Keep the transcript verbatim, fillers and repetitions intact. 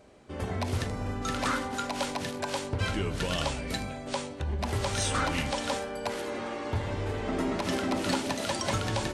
Divine. Sweet.